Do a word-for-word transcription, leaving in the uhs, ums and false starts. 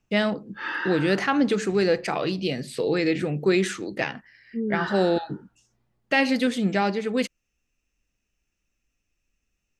因为我觉得他们就是为了找一点所谓的这种归属感，嗯、然后，但是就是你知道，就是为